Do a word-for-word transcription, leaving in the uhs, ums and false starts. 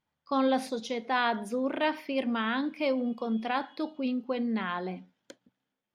Con la società azzurra firma anche un contratto quinquennale.